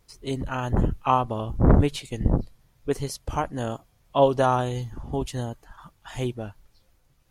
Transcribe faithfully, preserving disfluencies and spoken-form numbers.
in Ann Arbor, Michigan with his partner Odile Hugenot Haber.